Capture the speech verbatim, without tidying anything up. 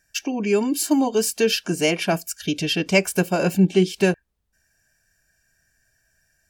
Studiums humoristisch-gesellschaftskritische Texte veröffentlichte.